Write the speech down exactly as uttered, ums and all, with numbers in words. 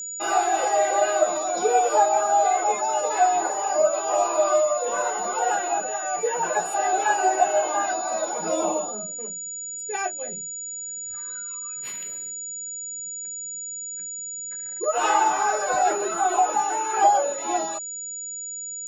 It's that way.